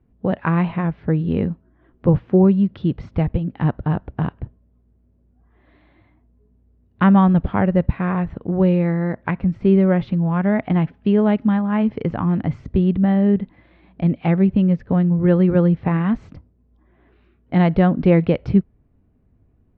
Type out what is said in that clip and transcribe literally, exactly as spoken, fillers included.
what I have for you before you keep stepping up, up, up. I'm on the part of the path where I can see the rushing water and I feel like my life is on a speed mode and everything is going really, really fast. And I don't dare get too